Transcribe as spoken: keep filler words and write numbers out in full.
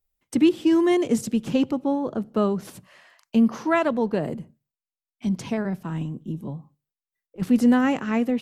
To be human is to be capable of both incredible good and terrifying evil. If we deny either